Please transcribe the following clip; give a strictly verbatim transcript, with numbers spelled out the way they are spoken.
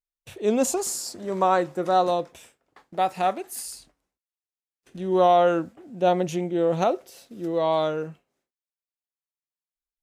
illnesses. You might develop bad habits. You are damaging your health. You are